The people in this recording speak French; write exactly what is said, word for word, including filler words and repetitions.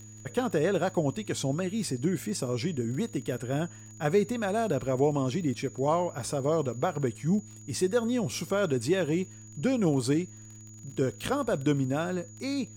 Quant à elle, racontait que son mari et ses deux fils âgés de huit et quatre ans avaient été malades après avoir mangé des chips wow à saveur de barbecue et ces derniers ont souffert de diarrhée, de nausées, de crampes abdominales et